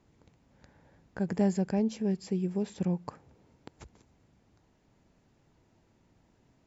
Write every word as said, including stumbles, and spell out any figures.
когда заканчивается его срок